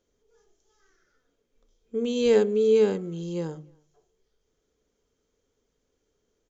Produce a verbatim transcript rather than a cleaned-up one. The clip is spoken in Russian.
миа миа миа